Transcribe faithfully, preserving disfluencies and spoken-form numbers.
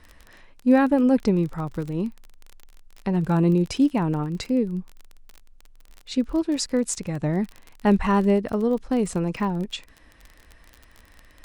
You haven't looked at me properly. And I've got a new tea gown on, too." She pulled her skirts together and patted a little place on the couch.